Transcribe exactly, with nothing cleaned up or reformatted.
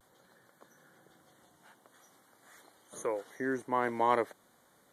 So here's my modification.